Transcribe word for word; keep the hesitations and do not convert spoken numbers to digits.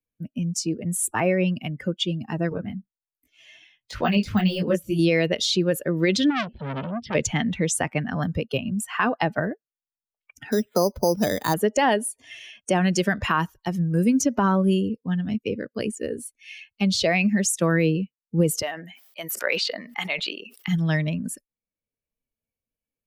into inspiring and coaching other women. twenty twenty was the year that she was originally planning to attend her second Olympic Games. However, her soul pulled her, as it does, down a different path of moving to Bali, one of my favorite places, and sharing her story, wisdom, inspiration, energy, and learnings